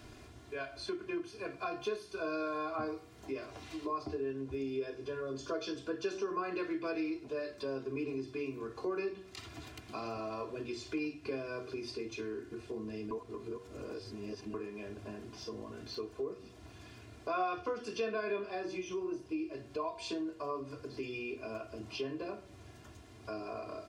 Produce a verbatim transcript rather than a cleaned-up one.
Yeah, super dupes. I just, uh, I yeah, lost it in the uh, the general instructions, but just to remind everybody that uh, the meeting is being recorded. Uh, when you speak, uh, please state your, your full name, uh, and, and so on and so forth. Uh, first agenda item, as usual, is the adoption of the uh, agenda. Uh,